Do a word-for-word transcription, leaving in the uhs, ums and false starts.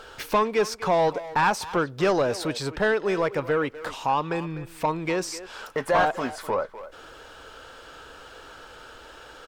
fungus called Aspergillus, which is apparently like a very common fungus. It's athlete's foot.